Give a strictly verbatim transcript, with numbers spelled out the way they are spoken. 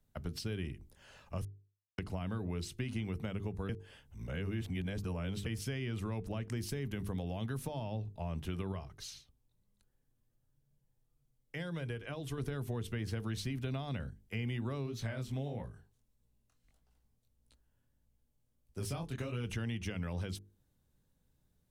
Rapid City. A The climber was speaking with medical personnel. They say his rope likely saved him from a longer fall onto the rocks. Airmen at Ellsworth Air Force Base have received an honor. Amy Rose has more. The South Dakota Attorney General has